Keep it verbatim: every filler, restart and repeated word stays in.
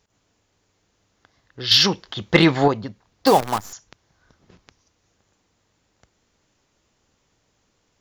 Жуткий приводит Томас.